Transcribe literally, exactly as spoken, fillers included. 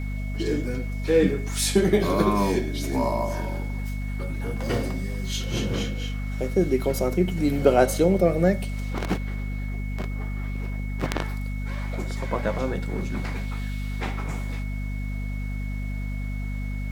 Yeah, the Taylor pusher. Oh, wow. Fait que t'as déconcentré toutes les vibrations, tarnac. Ils seront pas capables de mettre au jeu.